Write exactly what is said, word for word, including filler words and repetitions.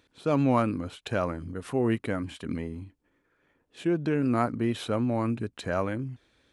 Someone must tell him before he comes to me. Should there not be someone to tell him?